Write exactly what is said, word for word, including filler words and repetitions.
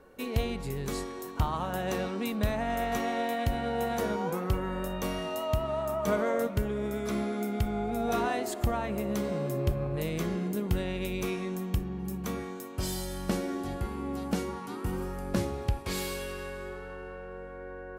The ages I'll remember her blue eyes crying in the rain.